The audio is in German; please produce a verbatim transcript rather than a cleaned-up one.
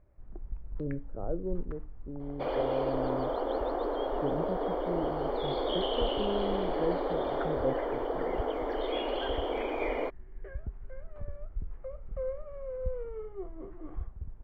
In Stralsund musst du dann den Untertitel in das Konstrukt nehmen, welche auf dem Rechten steht.